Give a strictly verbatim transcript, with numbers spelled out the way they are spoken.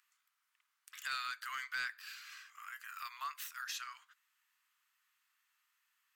uh, going back like a month or so.